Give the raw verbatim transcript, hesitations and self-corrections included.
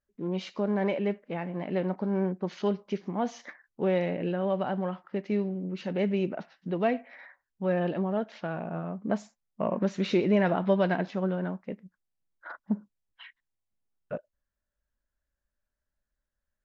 مش كنا نقلب يعني نقلب نكون طفولتي في مصر واللي هو بقى مراهقتي وشبابي يبقى في دبي والامارات. فبس آه، بس مش بايدينا بقى، بابا نقل شغله هنا وكده.